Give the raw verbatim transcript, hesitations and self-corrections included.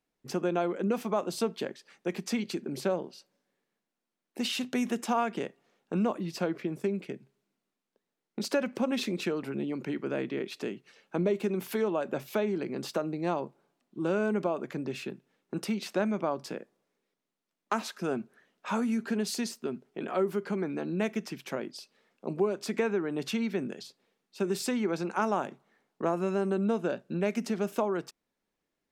until they know enough about the subjects they could teach it themselves. This should be the target and not utopian thinking. Instead of punishing children and young people with A D H D and making them feel like they're failing and standing out, learn about the condition and teach them about it. Ask them how you can assist them in overcoming their negative traits and work together in achieving this, so they see you as an ally rather than another negative authority.